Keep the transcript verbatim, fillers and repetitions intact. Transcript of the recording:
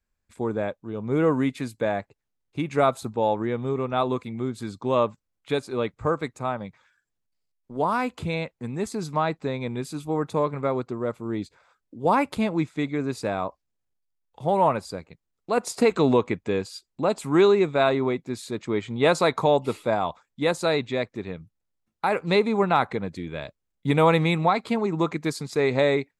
for that. Realmuto reaches back. He drops the ball. Realmuto, not looking, moves his glove. Just like perfect timing. Why can't, and this is my thing, and this is what we're talking about with the referees, why can't we figure this out? Hold on a second. Let's take a look at this. Let's really evaluate this situation. Yes, I called the foul. Yes, I ejected him. I, maybe we're not going to do that. You know what I mean? Why can't we look at this and say, hey,